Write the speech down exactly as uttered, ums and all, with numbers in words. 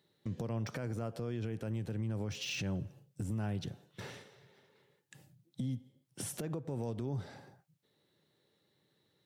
po rączkach za to, jeżeli ta nieterminowość się znajdzie. I z tego powodu